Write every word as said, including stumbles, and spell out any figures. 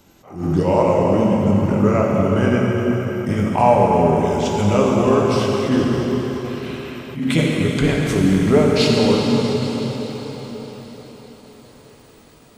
God will right in a minute in all areas. In other words, here. You can't repent for your drug snorting.